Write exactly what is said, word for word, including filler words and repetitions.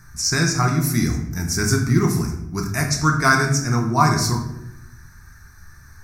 says how you feel, and says it beautifully, with expert guidance and a wide assortment.